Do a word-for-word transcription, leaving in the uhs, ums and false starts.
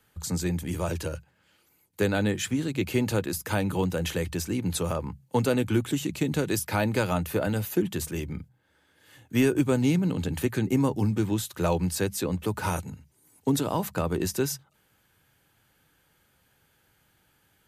sind wie Walter. Denn eine schwierige Kindheit ist kein Grund, ein schlechtes Leben zu haben. Und eine glückliche Kindheit ist kein Garant für ein erfülltes Leben. Wir übernehmen und entwickeln immer unbewusst Glaubenssätze und Blockaden. Unsere Aufgabe ist es,